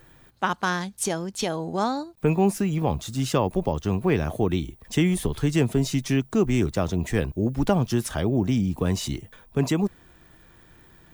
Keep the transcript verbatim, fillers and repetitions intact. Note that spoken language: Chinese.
八八九九哦。本公司以往之绩效不保证未来获利，且与所推荐分析之个别有价证券无不当之财务利益关系。本节目